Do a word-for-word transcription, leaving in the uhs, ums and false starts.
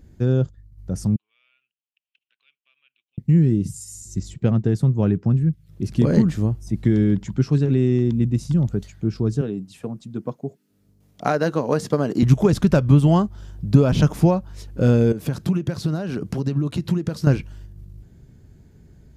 t'as Sangoku et c'est super intéressant de voir les points de vue. Et ce qui est ouais, cool, tu vois, c'est que tu peux choisir les, les décisions en fait. Tu peux choisir les différents types de parcours. Ah d'accord, ouais, c'est pas mal. Et du coup, est-ce que tu as besoin de à chaque fois euh, faire tous les personnages pour débloquer tous les personnages?